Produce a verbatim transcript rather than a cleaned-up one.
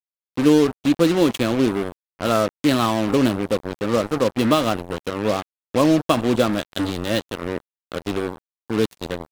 ဒီလိုဒီဖွဲ့စည်းပုံအခြေခံဥပဒေကိုအဲ့ဒါပြင်လာအောင်လုပ်နိုင်ဖို့အတွက်ကိုကျွန်တော်တို့ကလွတ်တော်ပြင်ပကနေပြီးတော့ကျွန်တော်တို့ကဝိုင်းဝန်းပံ့ပိုးကြမယ်အနေနဲ့ကျွန်တော်တို့ဒီလို project တွေ